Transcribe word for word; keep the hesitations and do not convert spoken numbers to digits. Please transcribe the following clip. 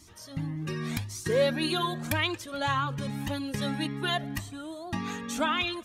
Stereo crying too loud, good friends a regret too. Trying